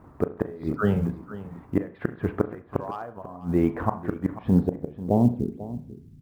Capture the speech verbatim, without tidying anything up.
but they streams, yeah, extractors, but they thrive on the contributions of the sponsors.